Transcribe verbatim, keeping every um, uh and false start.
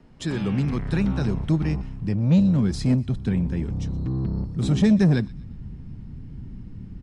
Del domingo treinta de octubre de mil novecientos treinta y ocho. Los oyentes de la